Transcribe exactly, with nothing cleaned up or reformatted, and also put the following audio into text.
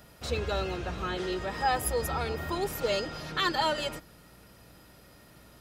Going on behind me, rehearsals are in full swing, and earlier